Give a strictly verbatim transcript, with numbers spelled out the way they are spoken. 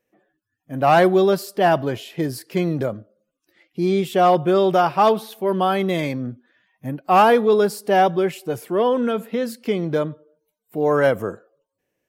And I will establish his kingdom. He shall build a house for my name, and I will establish the throne of his kingdom forever.